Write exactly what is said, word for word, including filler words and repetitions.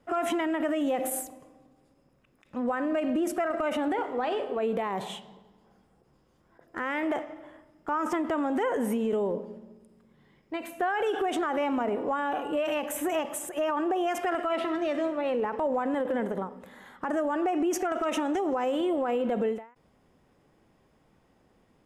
Coefficient என்ன இருக்குது x one by b square coefficient வந்து y y dash and constant term வந்து zero. next third equation அதே மாதிரி x x one by a square coefficient வந்து எதுவுமே இல்லை அப்போ one இருக்குன்னு எடுத்துக்கலாம். அடுத்து one by b square coefficient வந்து y y double dash